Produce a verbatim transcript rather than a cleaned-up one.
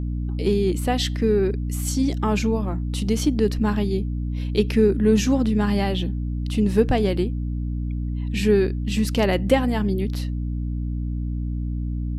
Et sache que si un jour tu décides de te marier et que le jour du mariage, tu ne veux pas y aller, je, jusqu'à la dernière minute,